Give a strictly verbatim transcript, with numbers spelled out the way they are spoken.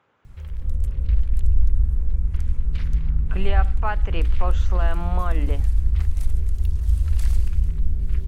Клеопатре, пошлая Молли.